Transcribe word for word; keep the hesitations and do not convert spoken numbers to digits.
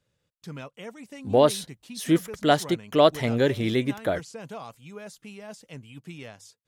Boss, Swift plastic cloth हँगर ही लेगीत काड.